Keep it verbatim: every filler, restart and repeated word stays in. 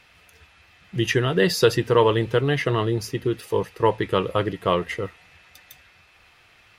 Vicino ad essa si trova l'International Institute for Tropical Agriculture.